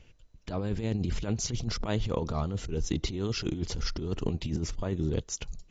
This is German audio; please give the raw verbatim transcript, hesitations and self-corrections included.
Dabei werden die pflanzlichen Speicherorgane für das ätherische Öl zerstört und dieses freigesetzt.